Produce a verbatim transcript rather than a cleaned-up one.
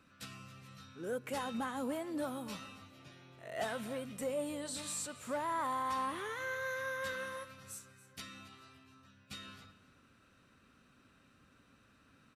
Look out my window, every day is a surprise.